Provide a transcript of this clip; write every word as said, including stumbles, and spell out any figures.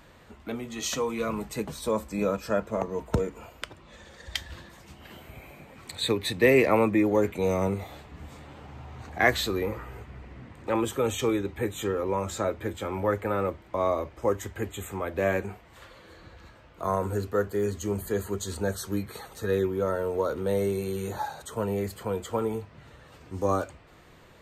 Let me just show y'all. I'm gonna take this off the uh, tripod real quick. So today I'm gonna be working on, actually, I'm just gonna show you the picture alongside the picture. I'm working on a uh, portrait picture for my dad. Um, his birthday is June fifth, which is next week. Today we are in what, May twenty-eighth, twenty twenty. But